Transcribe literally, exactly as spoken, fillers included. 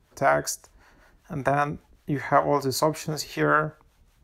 text, and then you have all these options here.